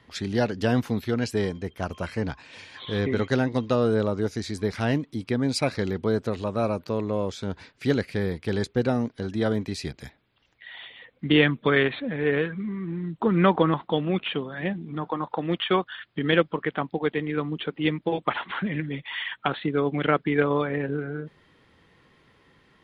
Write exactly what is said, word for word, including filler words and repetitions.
auxiliar ya en funciones de, de Cartagena. Eh, sí. ¿Pero qué le han contado de la diócesis de Jaén y qué mensaje le puede trasladar a todos los eh, fieles que, que le esperan el día veintisiete? Bien, pues eh, no conozco mucho, ¿eh? no conozco mucho, primero porque tampoco he tenido mucho tiempo para ponerme, ha sido muy rápido el